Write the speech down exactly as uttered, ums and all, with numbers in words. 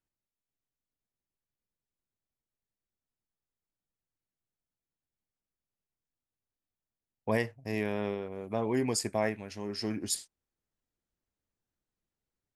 Ouais, et euh, bah oui, moi c'est pareil. Moi, je, je,